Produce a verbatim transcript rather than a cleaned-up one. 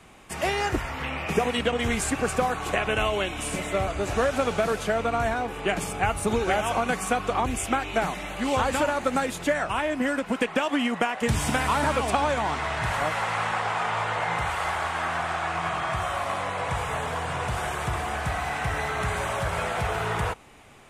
And W W E superstar Kevin Owens. Does, uh, does Graves have a better chair than I have? Yes, absolutely. That's I'll, unacceptable. I'm SmackDown. You are I not, should have the nice chair. I am here to put the W back in SmackDown. I have a tie on.